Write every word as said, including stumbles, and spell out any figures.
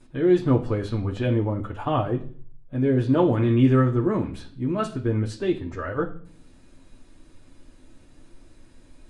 There is no place in which anyone could hide, and there is no one in either of the rooms. You must have been mistaken, driver.